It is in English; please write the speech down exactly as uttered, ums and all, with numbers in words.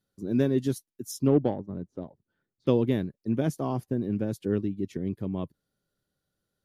And then it just, it snowballs on itself. So again, invest often, invest early, get your income up.